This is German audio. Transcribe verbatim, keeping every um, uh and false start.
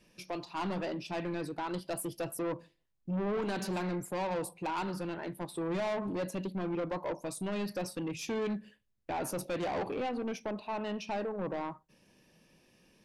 spontanere Entscheidung, also gar nicht, dass ich das so monatelang im Voraus plane, sondern einfach so, ja, jetzt hätte ich mal wieder Bock auf was Neues, das finde ich schön. Ja, ist das bei dir auch eher so eine spontane Entscheidung, oder?